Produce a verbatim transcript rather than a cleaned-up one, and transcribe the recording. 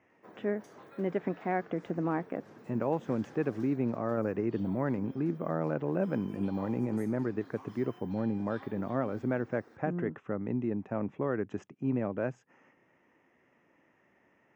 Sure, and a different character to the market. And also, instead of leaving Arles at eight in the morning, leave Arles at eleven in the morning, and remember they've got the beautiful morning market in Arles. As a matter of fact, Patrick mm. from Indiantown, Florida, just emailed us.